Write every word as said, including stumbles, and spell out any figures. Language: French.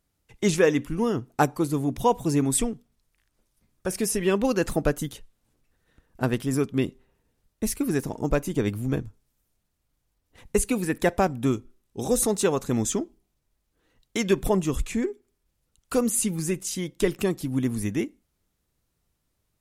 Et je vais aller plus loin, à cause de vos propres émotions. Parce que c'est bien beau d'être empathique avec les autres, mais est-ce que vous êtes empathique avec vous-même ? Est-ce que vous êtes capable de ressentir votre émotion et de prendre du recul comme si vous étiez quelqu'un qui voulait vous aider